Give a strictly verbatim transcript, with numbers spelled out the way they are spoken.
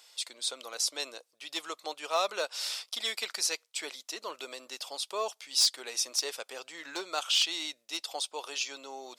puisque nous sommes dans la semaine du développement durable, qu'il y a eu quelques actualités dans le domaine des transports, puisque la S N C F a perdu le marché des transports régionaux